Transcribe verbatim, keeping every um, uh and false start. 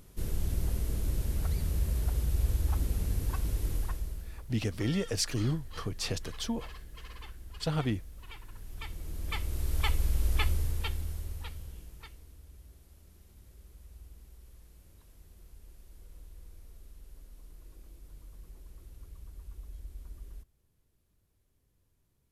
Vi kan vælge at skrive på et tastatur. Så har vi